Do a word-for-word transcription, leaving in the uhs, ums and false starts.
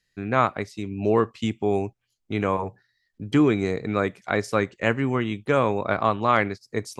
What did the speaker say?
not, I see more people, you know, doing it. And like, I, it's like everywhere you go uh, online, it's, it's